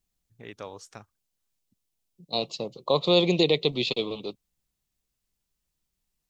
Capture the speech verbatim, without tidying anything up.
এই তো অবস্থা। আচ্ছা, কক্সবাজার কিন্তু এটা একটা বিষয় বন্ধু।